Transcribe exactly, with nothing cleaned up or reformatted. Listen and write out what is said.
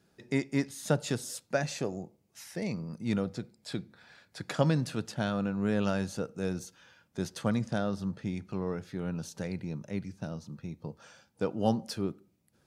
It, it's such a special thing, you know, to to to come into a town and realize that there's there's twenty thousand people, or if you're in a stadium, eighty thousand people that want to